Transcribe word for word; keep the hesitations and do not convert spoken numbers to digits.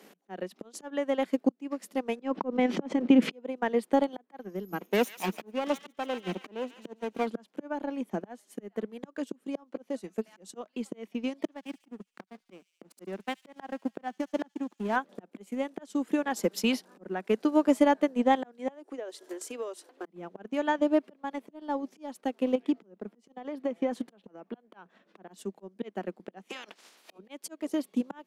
La responsable del Ejecutivo extremeño comenzó a sentir fiebre y malestar en la tarde del martes. Acudió al hospital el miércoles, donde tras las pruebas realizadas se determinó que sufría un proceso infeccioso y se decidió intervenir quirúrgicamente. Posteriormente, en la recuperación de la cirugía, la presidenta sufrió una sepsis, por la que tuvo que ser atendida en la unidad de cuidados intensivos. María Guardiola debe permanecer en la U C I hasta que el equipo de profesionales decida su traslado a planta para su completa recuperación, un hecho que se estima